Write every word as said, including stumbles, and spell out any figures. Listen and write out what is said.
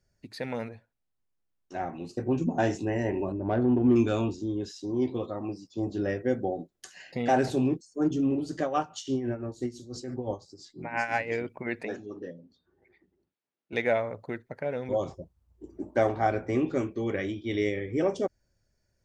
O que que você manda? Ah, a música é bom demais, né? Ainda mais um domingãozinho assim, colocar uma musiquinha de leve é bom. Cara, eu Sim. sou muito fã de música latina, não sei se você gosta, assim, desses Ah, eu ritmos curto, mais hein? modernos. Legal, eu curto pra caramba. Gosta? Então, cara, tem um cantor aí que ele é relativamente